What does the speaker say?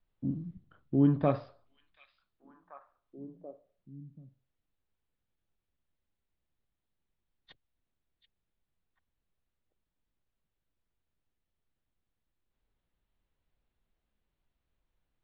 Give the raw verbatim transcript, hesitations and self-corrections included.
Ou ou une tasse. Ou une tasse. Ou une tasse.